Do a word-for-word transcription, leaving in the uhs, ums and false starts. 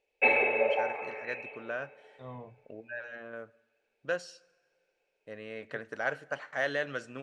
ومش عارف إيه الحاجات دي كلّها، آه. و بس. يعني كانت ال عارف أنت الحياة اللي هي المزنوقة